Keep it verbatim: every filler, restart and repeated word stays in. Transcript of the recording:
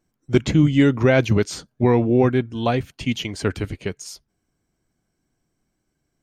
The two-year graduates were awarded life teaching certificates.